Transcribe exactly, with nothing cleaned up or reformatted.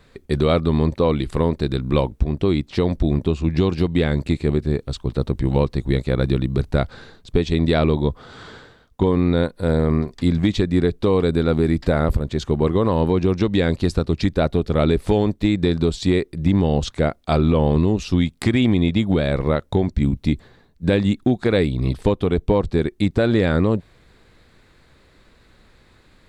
Edoardo Montolli, fronte del blog punto it, c'è un punto su Giorgio Bianchi che avete ascoltato più volte qui anche a Radio Libertà, specie in dialogo con ehm, il vice direttore della Verità, Francesco Borgonovo. Giorgio Bianchi è stato citato tra le fonti del dossier di Mosca all'ONU sui crimini di guerra compiuti dagli ucraini. Il fotoreporter italiano